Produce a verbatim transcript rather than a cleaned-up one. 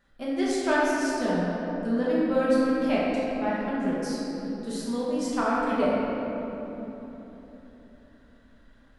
In this try system, the living birds were kept by hundreds to slowly starve to death.